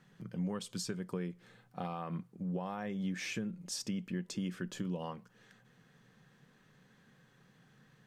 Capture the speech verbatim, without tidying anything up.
And more specifically, um, why you shouldn't steep your tea for too long.